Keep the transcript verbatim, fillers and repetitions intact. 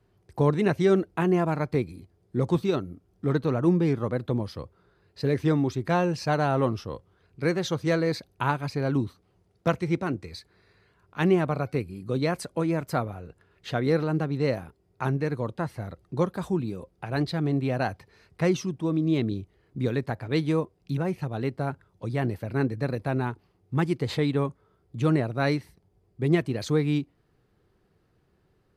Coordinación, Ane Abarrategui. Locución, Loreto Larumbe y Roberto Mosso. Selección musical, Sara Alonso. Redes sociales, Hágase la Luz. Participantes, Ane Abarrategui, Goyatz Oyarzábal, Xavier Landavidea, Ander Gortázar, Gorka Julio, Arantxa Mendiarat, Kaisu Tuominiemi, Violeta Cabello, Ibai Zabaleta, Ollane Fernández de Retana, Maggi Teixeiro, Jone Ardaiz, Beñat Irasuegui,